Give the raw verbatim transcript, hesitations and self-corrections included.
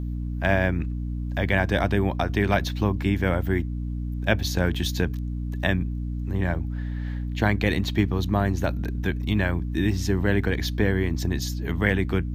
Um, again, I do, I do, I do like to plug Evo every episode just to, um, you know, try and get into people's minds that, that you know, this is a really good experience and it's a really good